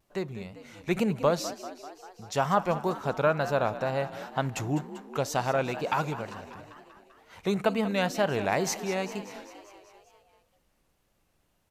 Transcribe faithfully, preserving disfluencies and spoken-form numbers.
بھی ہیں، لیکن بس جہاں پہ ہم کو خطرہ نظر آتا ہے ہم جھوٹ کا سہارا لے کے آگے بڑھ جاتے ہیں. لیکن کبھی ہم نے ایسا ریلائز کیا ہے کہ